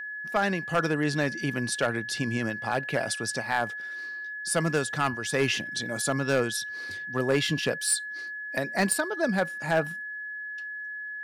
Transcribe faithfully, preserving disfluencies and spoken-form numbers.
finding part of the reason I even started Team Human podcast was to have some of those conversations, you know, some of those relationships, and, and some of them have, have